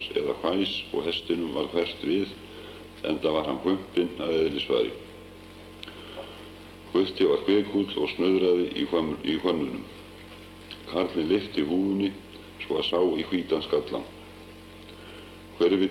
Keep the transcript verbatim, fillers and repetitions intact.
eða fæs og hestinum var fært við, enda var hann bumpinn að eðlisfari. Gutti var kvikull og snöðraði í, í hvönnunum. Karlinn lyfti húfunni svo að sá í hvítan skallann. Hver